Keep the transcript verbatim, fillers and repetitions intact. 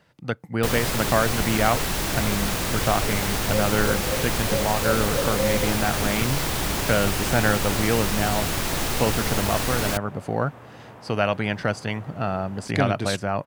the wheelbase and the car is going to be out. I mean, we're talking another six inches longer or, or maybe in that range, because the center of the wheel is now closer to the muffler than ever before. So that'll be interesting um, to see how that dis- plays out.